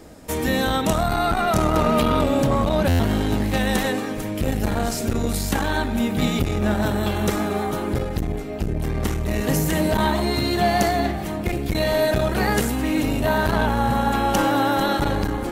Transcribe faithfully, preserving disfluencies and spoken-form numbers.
Te amo, ángel, que das luz a mi vida. Eres el aire que quiero respirar.